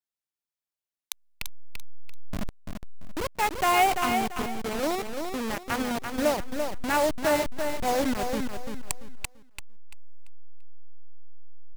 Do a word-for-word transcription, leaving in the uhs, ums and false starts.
Nu ka tae ame geɖewo kuna aŋe blɔ na woƒe xɔwo me?